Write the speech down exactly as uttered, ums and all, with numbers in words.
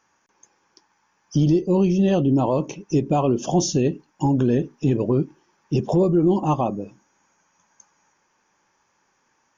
Il est originaire du Maroc et parle français, anglais, hébreu et probablement arabe.